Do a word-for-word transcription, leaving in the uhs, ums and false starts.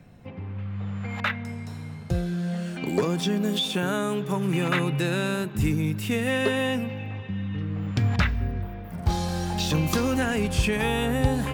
我只能像朋友的体贴，想走那一圈。